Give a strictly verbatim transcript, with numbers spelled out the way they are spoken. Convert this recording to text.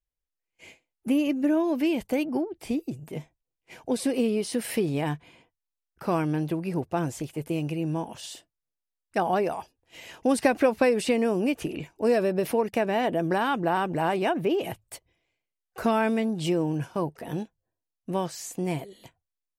Det är bra att veta i god tid. Och så är ju Sofia... Carmen drog ihop ansiktet i en grimas. Ja, ja. Hon ska ploppa ur sig en unge till och överbefolka världen, bla bla bla, jag vet. Carmen June Hogan var snäll.